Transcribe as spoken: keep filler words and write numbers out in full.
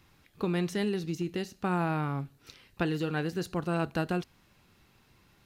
Comencen les visites per, per les jornades d'esport adaptat als